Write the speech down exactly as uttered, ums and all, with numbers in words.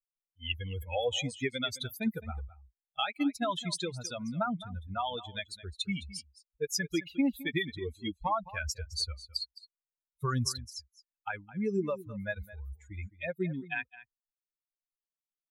Even with all she's given us to think about, I can tell she still has a mountain of knowledge and expertise that simply can't fit into a few podcast episodes. For instance, I really love her metaphor of treating every new act